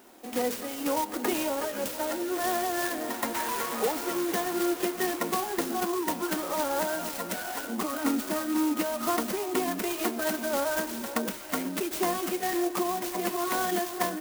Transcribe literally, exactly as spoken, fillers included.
Sesi yok diyar senle, o'zimdan ketib borsam bu bir oz, ko'rinsam goho senga bepardoz, kechagidan ko'z yumolasan